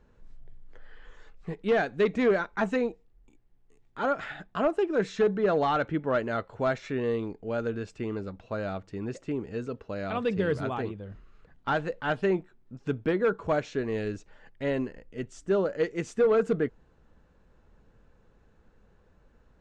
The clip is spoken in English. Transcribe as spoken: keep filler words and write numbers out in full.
Yeah, they do. I think I don't I don't think there should be a lot of people right now questioning whether this team is a playoff team. This team is a playoff team. I don't think team. there is a I lot think, either. I th- I think the bigger question is, and it's still it, it still is a big